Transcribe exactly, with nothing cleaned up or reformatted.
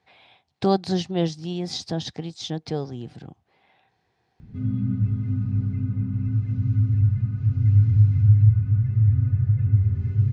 Todos os meus dias estão escritos no teu livro.